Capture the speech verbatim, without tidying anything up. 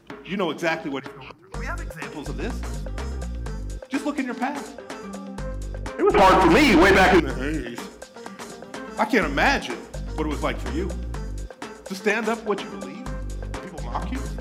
You know exactly what he's going through. We have examples of this. Just look in your past. It was hard for me way back in the days. I can't imagine what it was like for you to stand up for what you believe. People mock you.